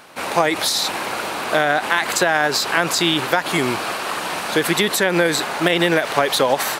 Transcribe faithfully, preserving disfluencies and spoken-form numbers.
pipes uh, act as anti-vacuum. So if we do turn those main inlet pipes off,